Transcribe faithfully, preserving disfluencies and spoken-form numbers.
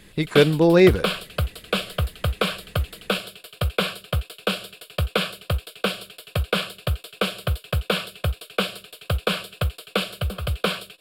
He couldn't believe it.